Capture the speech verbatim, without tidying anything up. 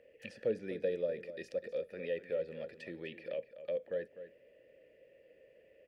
And supposedly they like, it's like, I think the A P I is on like a two week up, upgrade.